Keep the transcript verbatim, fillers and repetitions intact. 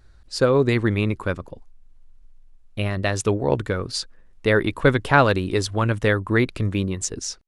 So they remain equivocal. And as the world goes, their equivocality is one of their great conveniences.